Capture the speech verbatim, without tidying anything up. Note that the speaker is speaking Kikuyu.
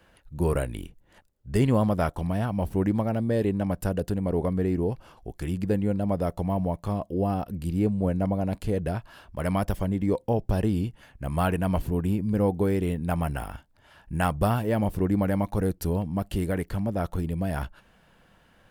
ngũrani. Thĩinĩ wa mathako maya, mabũrũri magana merĩ na matandatũ nĩ marũgamĩrĩirwo gũkĩringithanio na mathako ma mwaka wa ngiri ĩmwe na magana kenda marĩa matabanirio o Paris na marĩ na mabũrũri mĩrongo ĩrĩ na mana. Namba ya mabũrũri marĩa makoretwo makĩgarĩka mathako-inĩ maya